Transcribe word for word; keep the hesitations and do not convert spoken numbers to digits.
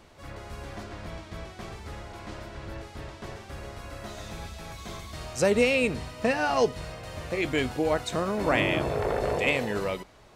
Zidane, help! Hey, big boy, turn around. Damn, you're ugly.